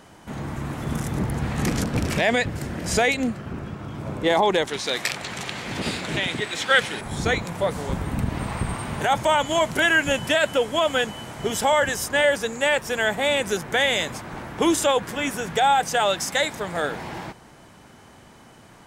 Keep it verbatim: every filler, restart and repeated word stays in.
Damn it, Satan. Yeah, hold that for a second. Can't get the scripture. Satan fucking with me. And I find more bitter than death a woman whose heart is snares and nets and her hands is bands. Whoso pleases God shall escape from her.